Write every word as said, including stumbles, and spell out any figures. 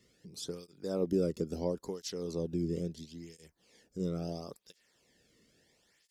So that'll be like at the hardcore shows. I'll do the N G G A, and then I'll